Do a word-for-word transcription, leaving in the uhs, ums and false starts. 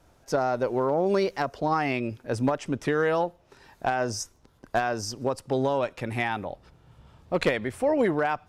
Uh, that we're only applying as much material as, as what's below it can handle. Okay, before we wrap